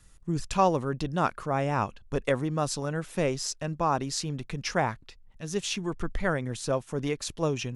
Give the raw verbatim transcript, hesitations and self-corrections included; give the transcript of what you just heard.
Ruth Tolliver did not cry out, but every muscle in her face and body seemed to contract, as if she were preparing herself for the explosion.